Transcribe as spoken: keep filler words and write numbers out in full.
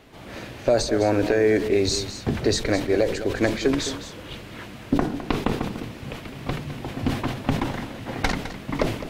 First thing we want to do is disconnect the electrical connections.